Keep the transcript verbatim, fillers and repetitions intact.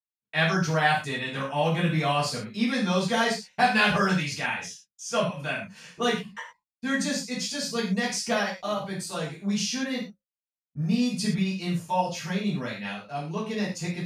ever drafted, and they're all going to be awesome. Even those guys have not heard of these guys. Some of them. Like, they're just, it's just like next guy up. It's like, we shouldn't need to be in fall training right now. I'm looking at tickets.